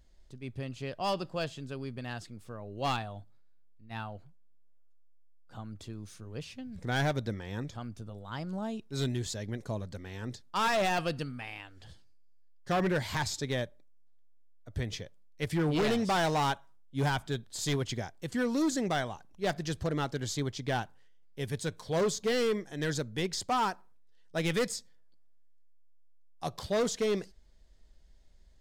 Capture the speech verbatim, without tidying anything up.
to be pinch hit. All the questions that we've been asking for a while now come to fruition. Can I have a demand? Come to the limelight. This is a new segment called a demand. I have a demand. Carpenter has to get a pinch hit. If you're yes. winning by a lot, you have to see what you got. If you're losing by a lot, you have to just put him out there to see what you got. If it's a close game and there's a big spot, like if it's a close game